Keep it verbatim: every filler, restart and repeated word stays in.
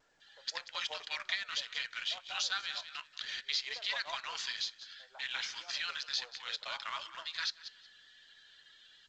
Este puesto, ¿por qué? No sé qué, pero si no sabes, no, ni siquiera conoces en las funciones de ese puesto de trabajo, no digas